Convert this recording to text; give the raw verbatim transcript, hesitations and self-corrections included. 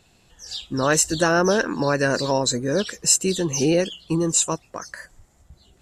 Neist de dame mei de rôze jurk stiet in hear yn in swart pak.